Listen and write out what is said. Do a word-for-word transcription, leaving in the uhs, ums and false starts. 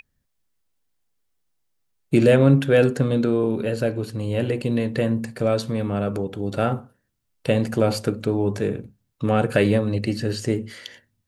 Eleven twelfth में तो ऐसा कुछ नहीं है, लेकिन टेंथ क्लास में हमारा बहुत वो था। टेंथ क्लास तक तो वो थे, मार खाई है हमने टीचर से।